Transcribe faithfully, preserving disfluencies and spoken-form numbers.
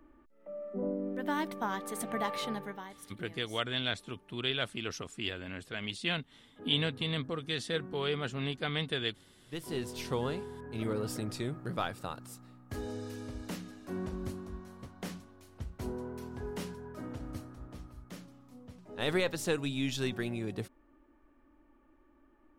Revived Thoughts is a production of Revived Studios. Siempre que guarden la estructura y la filosofía de nuestra misión y no tienen por qué ser poemas únicamente de... This is Troy, and you are listening to Revived Thoughts. Every episode we usually bring you a different